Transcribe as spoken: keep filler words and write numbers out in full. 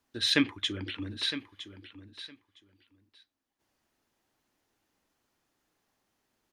It's simple to implement. It's simple to implement. It's simple to implement.